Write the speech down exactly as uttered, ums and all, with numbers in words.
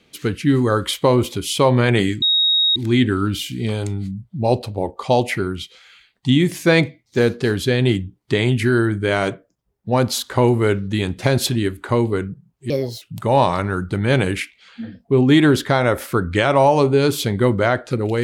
but you are exposed to so many leaders in multiple cultures. Do you think that there's any danger that once COVID, the intensity of COVID is gone or diminished, will leaders kind of forget all of this and go back to the way